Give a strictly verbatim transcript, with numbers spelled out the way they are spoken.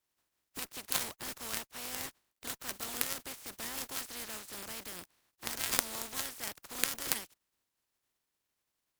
Practical आंखौ आफाया लकआपावनो बेसेबां गाज्रि रावजों रायदों आरो न'आवबो जादखौनो दोनाखै।